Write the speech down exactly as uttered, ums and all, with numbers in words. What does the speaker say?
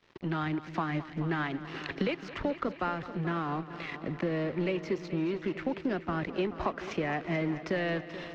nine five nine. Let's talk about now the latest news. We're talking about Mpox here, and uh,